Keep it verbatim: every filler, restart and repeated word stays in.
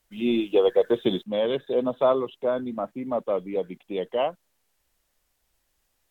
βγει για δεκατέσσερις μέρες, ένας άλλος κάνει μαθήματα διαδικτυακά